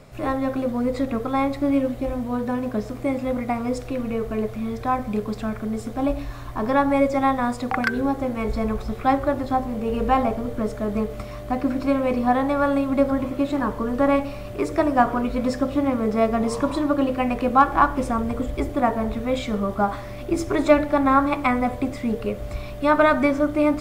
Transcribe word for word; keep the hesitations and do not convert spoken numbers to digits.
फिर आप जाकर बहुत अच्छे टोकन लाइन्स को रुपये में बहुत ज़्यादा नहीं कर सकते हैं, इसलिए टाइम वेस्ट की वीडियो कर लेते हैं स्टार्ट। वीडियो को स्टार्ट करने से पहले अगर आप मेरे चैनल आज तक पर नहीं हुआ तो मेरे चैनल को सब्सक्राइब कर दें, साथ में दिए गए बेल आइकन को प्रेस कर दें ताकि फ्यूचर में मेरी हर आने वाली नई वीडियो का नोटिफिकेशन आपको मिलता रहे। इसका लिंक आपको नीचे डिस्क्रिप्शन में मिल जाएगा। डिस्क्रिप्शन पर क्लिक करने के बाद आपके सामने कुछ इस तरह का इंटरफेस शो होगा। इस प्रोजेक्ट का नाम है एन एफ टी थ्री के। यहाँ पर आप देख सकते हैं